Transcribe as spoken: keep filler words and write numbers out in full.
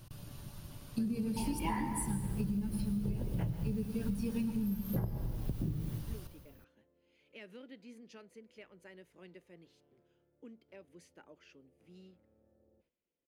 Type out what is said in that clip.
Il est le fils d'un médecin et d'une infirmière et le père d'Irene. Blutige Rache. Er würde diesen John Sinclair und seine Freunde vernichten. Und er wusste auch schon wie